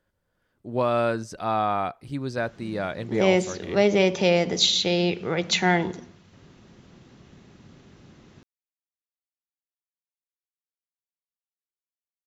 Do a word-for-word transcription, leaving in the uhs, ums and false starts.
was uh, he was at the uh, N B A All-Star game. Visited, she returned.